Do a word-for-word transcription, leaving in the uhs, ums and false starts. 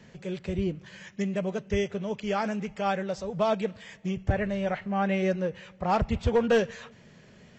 കരീം, നിന്റെ മുഖത്തേക്ക് നോക്കി ആനന്ദിക്കാനുള്ള സൗഭാഗ്യം നീ തരണേ റഹ്മാനേ എന്ന് പ്രാർത്ഥിച്ചുകൊണ്ട്